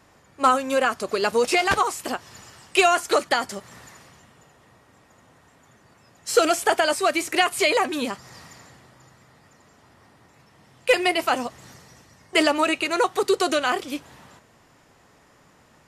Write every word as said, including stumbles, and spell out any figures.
Ma ho ignorato quella voce, è la vostra, che ho ascoltato. Sono stata la sua disgrazia e la mia. Che me ne farò dell'amore che non ho potuto donargli?